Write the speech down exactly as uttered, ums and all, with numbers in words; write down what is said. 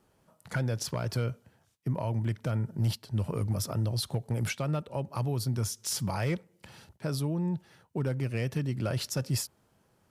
kann der zweite im Augenblick dann nicht noch irgendwas anderes gucken. Im Standard-Abo sind es zwei Personen oder Geräte, die gleichzeitig